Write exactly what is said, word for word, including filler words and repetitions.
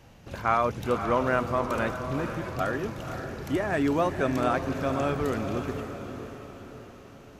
how to build drone ramp pump, and I can I please hire you? Yeah, you're welcome. Uh, I can come over and look at you.